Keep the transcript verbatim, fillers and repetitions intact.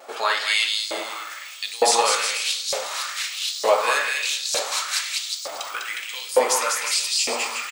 play here, and also right there, but you can probably fix that like